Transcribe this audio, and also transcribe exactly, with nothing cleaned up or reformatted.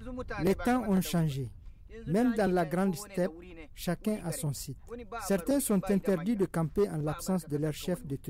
Les temps ont changé. Même dans la grande steppe, chacun a son site. Certains sont interdits de camper en l'absence de leur chef de tribu.